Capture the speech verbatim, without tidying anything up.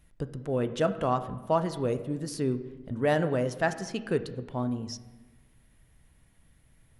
But the boy jumped off and fought his way through the Sioux and ran away as fast as he could to the Pawnees.